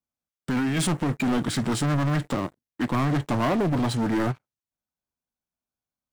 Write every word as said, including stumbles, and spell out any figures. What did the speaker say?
Pero ¿y eso porque la situación económica está, económica está mal o por la seguridad?